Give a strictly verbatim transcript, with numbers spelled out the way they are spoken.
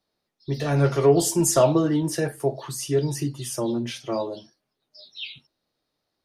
Mit einer großen Sammellinse fokussieren sie die Sonnenstrahlen.